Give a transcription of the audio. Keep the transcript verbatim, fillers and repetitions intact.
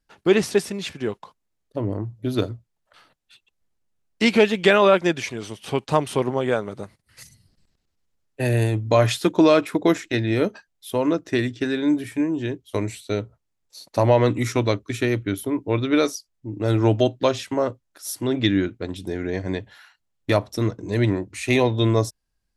Böyle stresin hiçbiri yok. Tamam. Güzel. İlk önce genel olarak ne düşünüyorsun? So- tam soruma gelmeden. Ee, başta kulağa çok hoş geliyor. Sonra tehlikelerini düşününce sonuçta tamamen iş odaklı şey yapıyorsun. Orada biraz yani robotlaşma kısmı giriyor bence devreye. Hani yaptığın ne bileyim şey olduğunda